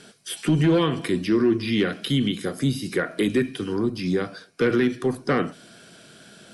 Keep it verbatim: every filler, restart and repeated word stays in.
Studiò anche geologia, chimica, fisica ed etnologia per le importanti